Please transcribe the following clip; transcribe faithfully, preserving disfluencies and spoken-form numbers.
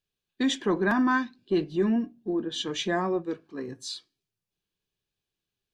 Us programma giet jûn oer de sosjale wurkpleats.